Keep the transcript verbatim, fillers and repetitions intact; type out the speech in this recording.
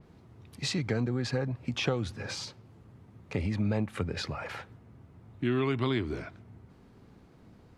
You see a gun to his head? He chose this. Okay, he's meant for this life. You really believe that?